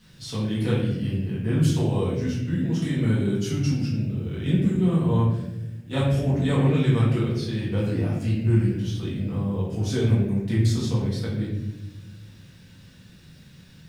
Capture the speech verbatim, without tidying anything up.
Så ligger i en mellemstor jysk by, måske med tyve tusind indbyggere, og jeg er, jeg er underleverandør til, hvad ved jeg, vindmølleindustrien, og producerer nogle, nogle dimser, som er ekstremt